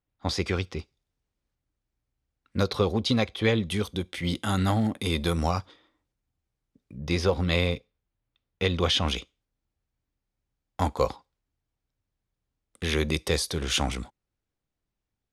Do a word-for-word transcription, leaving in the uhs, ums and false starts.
en sécurité. Notre routine actuelle dure depuis un an et deux mois. Désormais, elle doit changer. Encore. Je déteste le changement.